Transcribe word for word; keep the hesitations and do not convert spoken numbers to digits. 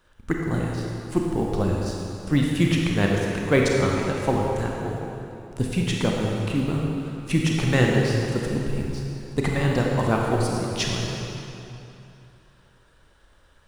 Bricklayers, football players, three future commanders of the great army that followed that war, the future governor of Cuba, future commanders of the Philippines, the commander of our forces in China.